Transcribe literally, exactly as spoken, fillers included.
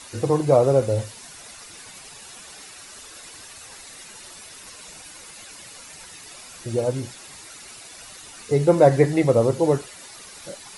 इसका थोड़ा ज़्यादा रहता है। यार एकदम एग्जैक्ट नहीं पता मेरे को, बट